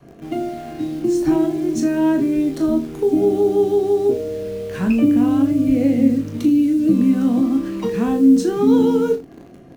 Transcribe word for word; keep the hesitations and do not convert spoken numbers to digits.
상자를 덮고 강가에 띄우며 간절